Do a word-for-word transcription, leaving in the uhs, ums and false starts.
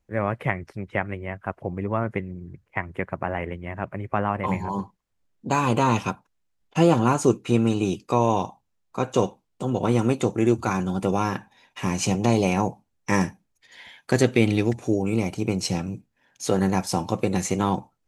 เรียกว่าแข่งชิงแชมป์อะไรเงี้ยครับผมไม่รู้ว่ามันเป็นแข่งเกี่ยวกับอะไรอะไรเงี้ยครับอันนี้พอเล่าได้อ๋อไหมครับได้ได้ครับถ้าอย่างล่าสุดพรีเมียร์ลีกก็ก็จบต้องบอกว่ายังไม่จบฤดูกาลเนาะแต่ว่าหาแชมป์ได้แล้วอ่ะก็จะเป็นลิเวอร์พูลนี่แหละที่เป็นแชมป์ส่วนอันดับสองก็เป็นอาร์เซนอล